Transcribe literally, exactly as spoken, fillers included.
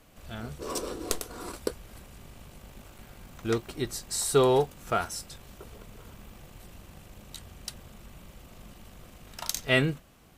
and look, it's so fast. And